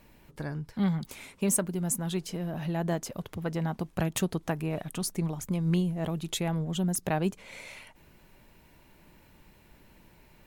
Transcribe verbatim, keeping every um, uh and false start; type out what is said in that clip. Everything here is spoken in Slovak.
trend. Mm-hmm. Kým sa budeme snažiť hľadať odpovede na to, prečo to tak je a čo s tým vlastne my, rodičia, môžeme spraviť.